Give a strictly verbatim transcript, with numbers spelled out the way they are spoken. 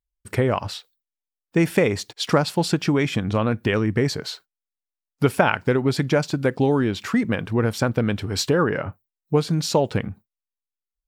of chaos. They faced stressful situations on a daily basis. The fact that it was suggested that Gloria's treatment would have sent them into hysteria was insulting.